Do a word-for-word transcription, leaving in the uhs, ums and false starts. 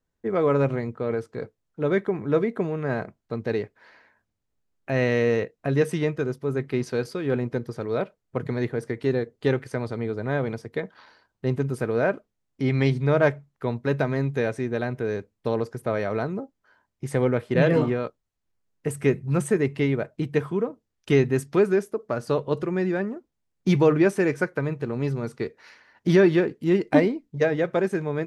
Iba a guardar rencor, es que lo vi como, lo vi como una tontería. Eh, al día siguiente, después de que hizo eso, yo le intento saludar, porque me dijo, es que quiere, quiero que seamos amigos de nuevo y no sé qué. Le intento saludar y me ignora completamente así delante de todos los que estaba ahí hablando y se vuelve a girar y No. yo, es que no sé de qué iba. Y te juro que después de esto pasó otro medio año y volvió a hacer exactamente lo mismo. Es que, y yo, yo, y ahí ya, ya para ese momento